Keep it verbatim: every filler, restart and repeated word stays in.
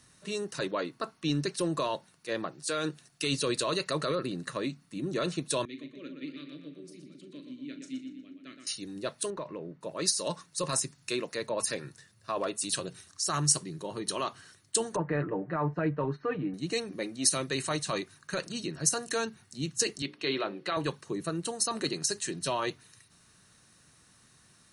篇題為《不變的中國》嘅文章，記載咗一九九一年佢點樣協助美國哥倫比亞廣播公司同埋中國異議人士吳雲達潛入中國勞改所所拍攝記錄嘅過程。夏偉指出，三十年過去咗啦，中國嘅勞教制度雖然已經名義上被廢除，卻依然喺新疆以職業技能教育培訓中心嘅形式存在。